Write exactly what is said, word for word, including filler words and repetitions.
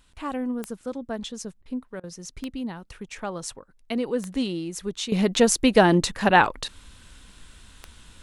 pattern was of little bunches of pink roses peeping out through trellis work, and it was these which she had just begun to cut out.